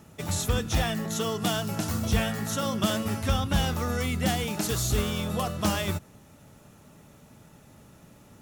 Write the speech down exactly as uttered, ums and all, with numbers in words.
For gentlemen, gentlemen come every day to see what my